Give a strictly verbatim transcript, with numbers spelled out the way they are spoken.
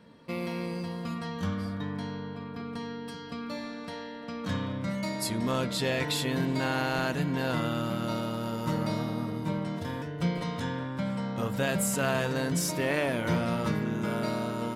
Too much action, not enough of that silent stare of